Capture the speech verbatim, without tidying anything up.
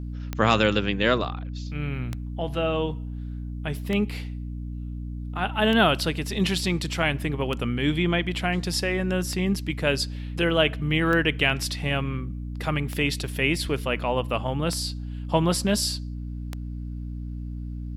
for how they're living their lives. Mm. Although, I think, I, I don't know, it's like it's interesting to try and think about what the movie might be trying to say in those scenes, because they're like mirrored against him coming face to face with like all of the homeless homelessness.